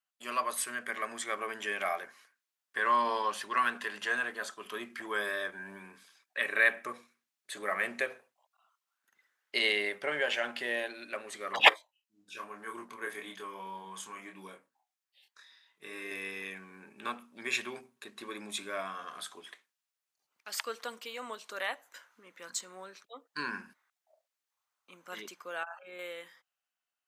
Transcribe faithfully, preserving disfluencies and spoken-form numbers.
Io ho la passione per la musica proprio in generale, però sicuramente il genere che ascolto di più è, mm, è il rap, sicuramente, e però mi piace anche la musica rock. Diciamo, il mio gruppo preferito sono gli U due. E, mm, no- invece tu, che tipo di musica ascolti? Ascolto anche io molto rap, mi piace molto, Mm, in e particolare.